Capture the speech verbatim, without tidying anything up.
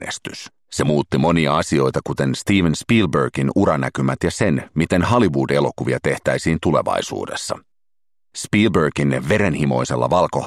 menestys. Se muutti monia asioita, kuten Steven Spielbergin uranäkymät ja sen, miten Hollywood-elokuvia tehtäisiin tulevaisuudessa. Spielbergin verenhimoisella valko